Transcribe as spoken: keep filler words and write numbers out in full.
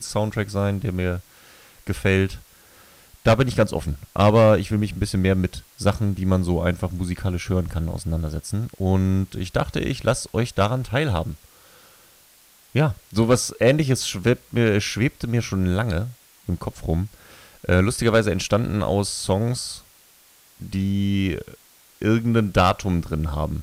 Soundtrack sein, der mir gefällt. Da bin ich ganz offen. Aber ich will mich ein bisschen mehr mit Sachen, die man so einfach musikalisch hören kann, auseinandersetzen. Und ich dachte, ich lasse euch daran teilhaben. Ja, sowas Ähnliches schwebt mir, schwebte mir schon lange im Kopf rum. Äh, lustigerweise entstanden aus Songs, die irgendein Datum drin haben.